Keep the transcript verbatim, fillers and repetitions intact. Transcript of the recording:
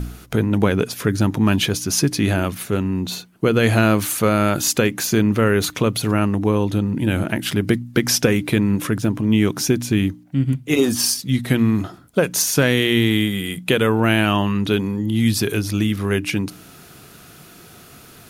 in the way that, for example, Manchester City have, and where they have uh, stakes in various clubs around the world, and, you know, actually a big, big stake in, for example, New York City, mm-hmm. is you can, let's say, get around and use it as leverage and